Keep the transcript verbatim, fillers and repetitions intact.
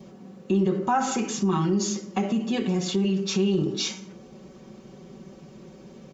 In the past six months, attitude has really changed.